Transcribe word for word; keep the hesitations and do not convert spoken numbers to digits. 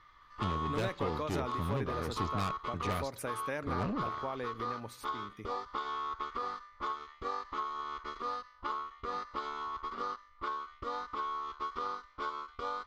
non è qualcosa al di fuori della società, qualche forza esterna al quale veniamo spinti.